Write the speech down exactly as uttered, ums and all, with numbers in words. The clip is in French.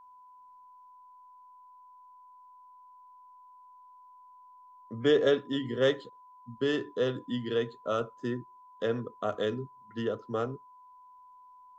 B L Y, B L Y A T M A N, Bliatman.